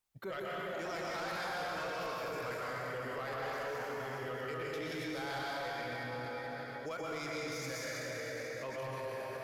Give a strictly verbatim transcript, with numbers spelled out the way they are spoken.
Good. Right. You're like, I have to like, I'm right, it changes that, and what made you say, okay.